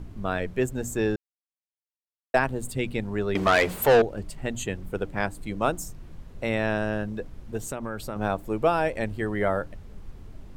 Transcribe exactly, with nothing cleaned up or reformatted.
my businesses. That has taken really my full attention for the past few months, and the summer somehow flew by, and here we are